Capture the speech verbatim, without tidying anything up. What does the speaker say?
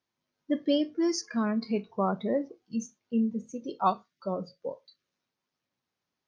The paper's current headquarters is in the city of Gulfport.